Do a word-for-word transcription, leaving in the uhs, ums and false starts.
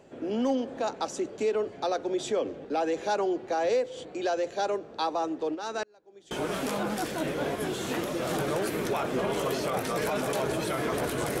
Nunca asistieron a la comisión, la dejaron caer y la dejaron abandonada en la comisión.